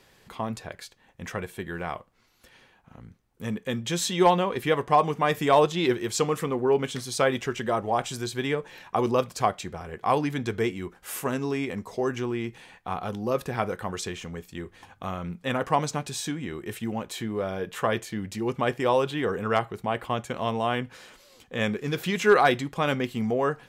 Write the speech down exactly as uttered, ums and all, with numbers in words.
context and try to figure it out. Um, and, and just so you all know, if you have a problem with my theology, if, if someone from the World Mission Society Church of God watches this video, I would love to talk to you about it. I'll even debate you friendly and cordially. Uh, I'd love to have that conversation with you. Um, and I promise not to sue you if you want to uh, try to deal with my theology or interact with my content online. And in the future, I do plan on making more